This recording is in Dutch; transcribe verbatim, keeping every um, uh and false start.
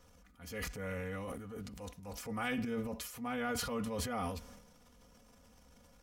Hij zegt, uh, joh, wat, wat, voor mij de, wat voor mij uitschoot was, ja, als